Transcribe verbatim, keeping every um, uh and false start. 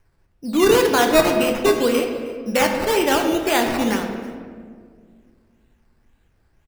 দূরের বাজারে বেচবে বলে ব্যবসায়ীরাও নিতে আসে না।